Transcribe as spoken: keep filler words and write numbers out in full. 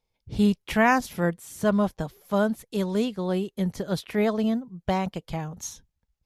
He transferred some of the funds illegally into Australian bank accounts.